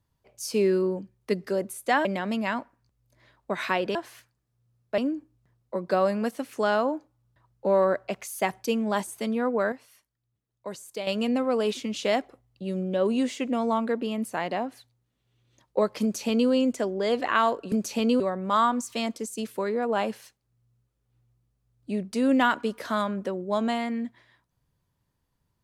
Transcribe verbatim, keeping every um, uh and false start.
to the good stuff, numbing out or hiding or going with the flow or accepting less than your worth or staying in the relationship you know you should no longer be inside of, or continuing to live out, continue your mom's fantasy for your life. You do not become the woman